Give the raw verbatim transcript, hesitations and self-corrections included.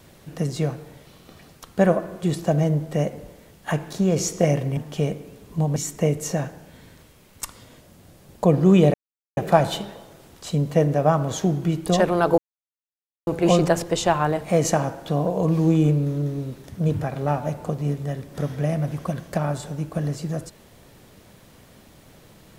Attenzione, però giustamente a chi esterni che modestezza, con lui era facile, ci intendavamo subito. C'era una complicità o, speciale. Esatto, o lui mh, mi parlava ecco, di, del problema, di quel caso, di quelle situazioni.